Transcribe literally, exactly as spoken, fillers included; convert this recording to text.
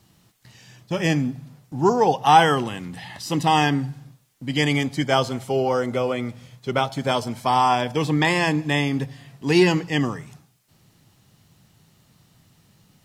So in rural Ireland, sometime beginning in two thousand four and going to about two thousand five, there was a man named Liam Emery.